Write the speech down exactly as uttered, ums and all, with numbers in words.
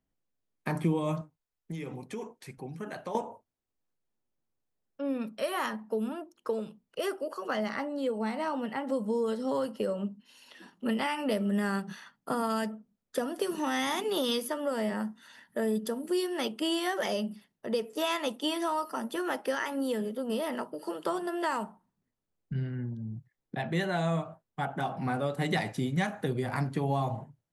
Ăn chua nhiều một chút thì cũng rất là tốt. Ừ, ý là cũng cũng ý là cũng không phải là ăn nhiều quá đâu, mình ăn vừa vừa thôi, kiểu mình ăn để mình ờ, ờ, chống tiêu hóa nè, xong rồi ờ, rồi chống viêm này kia á bạn, đẹp da này kia thôi, còn chứ mà kêu ăn nhiều thì tôi nghĩ là nó cũng không tốt lắm đâu. Ừm, Bạn biết ờ, hoạt động mà tôi thấy giải trí nhất từ việc ăn chua không?